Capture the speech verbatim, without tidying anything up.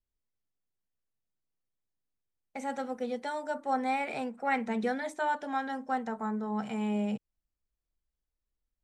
Exacto, porque yo tengo que poner en cuenta, yo no estaba tomando en cuenta cuando eh,